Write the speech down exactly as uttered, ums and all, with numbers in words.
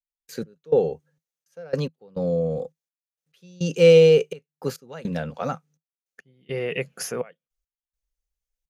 すると、さらにこの、ピーエーエックスワイ になるのかな？ピーエーエックスワイ。